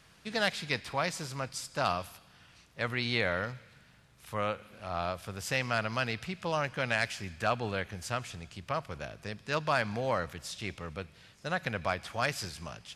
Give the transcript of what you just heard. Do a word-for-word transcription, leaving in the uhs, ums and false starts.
You can actually get twice as much stuff every year for uh, for the same amount of money. People aren't going to actually double their consumption to keep up with that. They, they'll buy more if it's cheaper, but they're not going to buy twice as much.